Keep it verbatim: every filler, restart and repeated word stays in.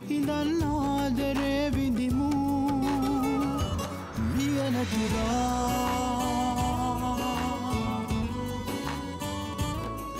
ඉඳන් ආදරේ විඳිමු වියන තුරා